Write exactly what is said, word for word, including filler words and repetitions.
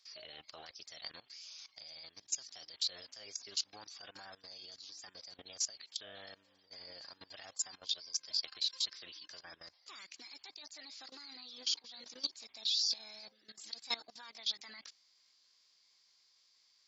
połaci terenu. Co wtedy? Czy to jest już błąd formalny i odrzucamy ten wniosek, czy wraca, może zostać jakoś przekwalifikowane? Tak, na etapie oceny formalnej już urzędnicy też zwracają uwagę, że dana